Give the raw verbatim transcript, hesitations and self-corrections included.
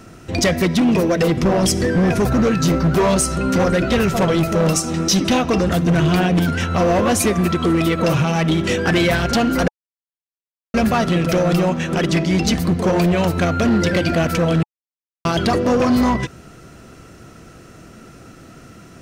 Jaka jungo waday pos mo fokudol jinku boss for the girl for a pos chika ko don aduna hani awawa sekniti ko weli ko hadi ada yatan ada lambaje tonyo ada jogi jikku konyo ka bandi kadi ka tonyo ata ko wonno